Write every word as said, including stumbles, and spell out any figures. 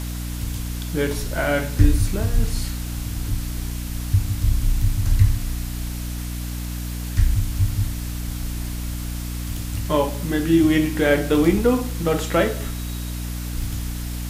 Let's add this slash. Oh, maybe we need to add the window dot stripe.